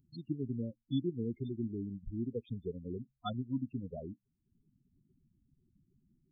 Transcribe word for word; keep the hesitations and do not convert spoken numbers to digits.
ിക്കുന്നതിന് ഇരു മേഖലകളിലെയും ഭൂരിപക്ഷം ജനങ്ങളും അനുകൂലിക്കുന്നതായി